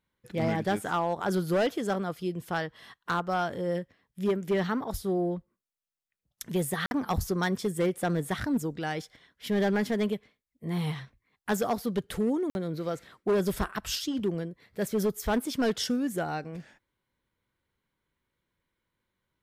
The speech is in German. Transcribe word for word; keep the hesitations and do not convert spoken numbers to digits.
Ja, ja, das auch. Also solche Sachen auf jeden Fall. Aber äh, wir, wir haben auch so, wir sagen auch so manche seltsame Sachen so gleich. Ich mir dann manchmal denke, naja, also auch so Betonungen und sowas. Oder so Verabschiedungen, dass wir so zwanzig Mal Tschö sagen.